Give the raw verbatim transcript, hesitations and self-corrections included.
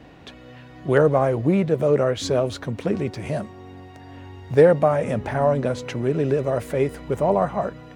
whereby we devote ourselves completely to Him, thereby empowering us to really live our faith with all our heart